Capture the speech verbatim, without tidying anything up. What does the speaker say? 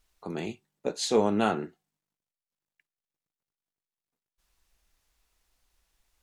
but saw none.